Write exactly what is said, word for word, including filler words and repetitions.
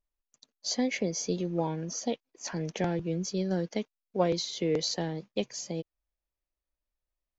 相傳是黃昔曾在院子裏的槐樹上憶死